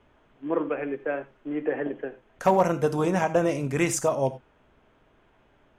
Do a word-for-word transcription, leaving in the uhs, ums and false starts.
marba helisa niyada helisa ka waran dadweynaha dhan ee Ingiriiska oo